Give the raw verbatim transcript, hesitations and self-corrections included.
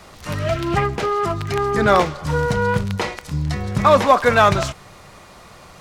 You know, I was walking down the street